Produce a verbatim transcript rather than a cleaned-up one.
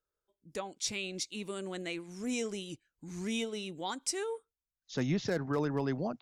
don't change even when they really, really want to? So you said really, really want